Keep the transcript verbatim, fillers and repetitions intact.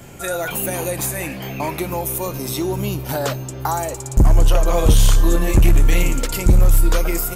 Feel like a fat lady sing. I don't give no fuck, it's you or me. Alright, I'ma drop the hush. Little nigga get the beam. King enough sleep, I can see.